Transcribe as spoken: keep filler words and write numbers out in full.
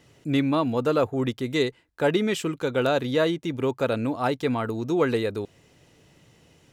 ನಿಮ್ಮ ಮೊದಲ ಹೂಡಿಕೆಗೆ ಕಡಿಮೆ ಶುಲ್ಕಗಳ ರಿಯಾಯಿತಿ ಬ್ರೋಕರ್ ಅನ್ನು ಆಯ್ಕೆ ಮಾಡುವುದು ಒಳ್ಳೆಯದು.